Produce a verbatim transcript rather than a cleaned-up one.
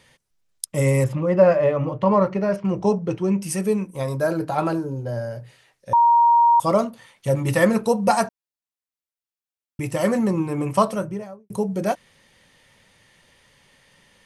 آه، اسمه ايه ده، آه، مؤتمر كده اسمه كوب سبعة وعشرين، يعني ده اللي اتعمل آه، مؤخرا. كان بيتعمل كوب بقى، بيتعمل من من فتره كبيره قوي كوب ده.